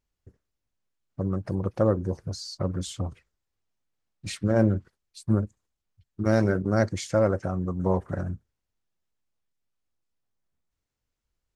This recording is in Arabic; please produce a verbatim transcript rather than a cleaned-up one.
طب ما انت مرتبك بيخلص قبل الشهر. اشمعنى اشمعنى اشمعنى دماغك اشتغلت عند الباقة يعني؟